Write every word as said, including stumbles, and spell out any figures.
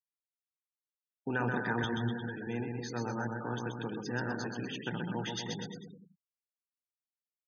Una altra causa de sofriment és l'elevat cost d'actualitzar els equips per al nou sistema.